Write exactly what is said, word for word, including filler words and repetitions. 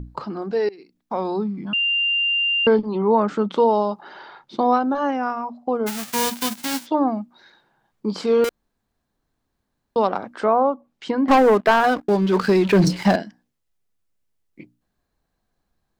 可能被炒鱿鱼。就是你如果是做送外卖呀，或者是说做接送，你其实做了，只要平台有单，我们就可以挣钱。